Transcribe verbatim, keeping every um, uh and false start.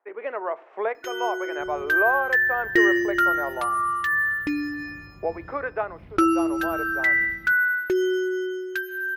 See, we're going to reflect a lot. We're going to have a lot of time to reflect on our lives. What we could have done or should have done or might have done.